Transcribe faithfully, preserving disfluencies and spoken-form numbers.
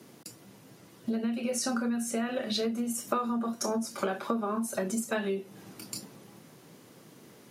La navigation commerciale, jadis fort importante pour la province, a disparu.